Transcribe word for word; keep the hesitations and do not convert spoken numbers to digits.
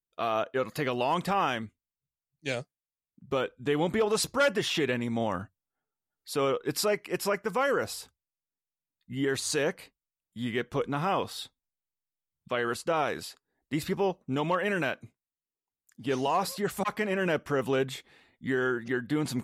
Uh, it'll take a long time. Yeah. But they won't be able to spread the shit anymore. So it's like it's like the virus. You're sick, you get put in the house. Virus dies. These people, no more internet. You lost your fucking internet privilege. You're you're doing some